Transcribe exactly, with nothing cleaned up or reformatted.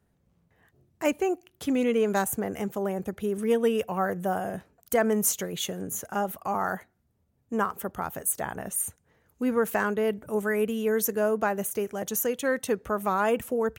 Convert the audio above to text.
I think community investment and philanthropy really are the demonstrations of our not-for-profit status. We were founded over eighty years ago by the state legislature to provide for